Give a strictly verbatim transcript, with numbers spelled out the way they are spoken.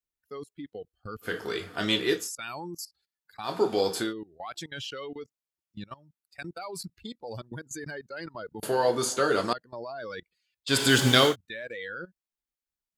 those people perfectly. I mean, it sounds comparable to watching a show with, you know, ten thousand people on Wednesday Night Dynamite before all this started. I'm not going to lie. Like, just there's no dead air.